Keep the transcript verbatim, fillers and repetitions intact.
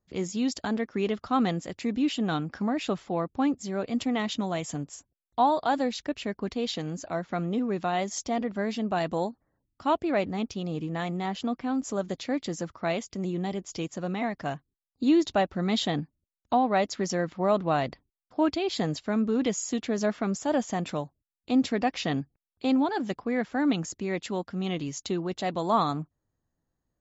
is used under Creative Commons Attribution Non-Commercial four point oh International License. All other scripture quotations are from New Revised Standard Version Bible. Copyright nineteen eighty-nine National Council of the Churches of Christ in the United States of America. Used by permission. All rights reserved worldwide. Quotations from Buddhist sutras are from Sutta Central. Introduction. In one of the queer-affirming spiritual communities to which I belong,